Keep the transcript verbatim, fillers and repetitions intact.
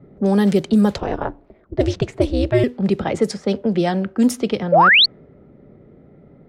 Wohnen wird immer teurer. Und der wichtigste Hebel, um die Preise zu senken, wären günstige Erneuerbare.